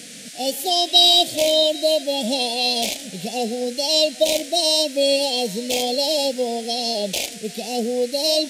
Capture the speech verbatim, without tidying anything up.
صبح خورده بها کهودل پر بابی از ناله و غم کهودل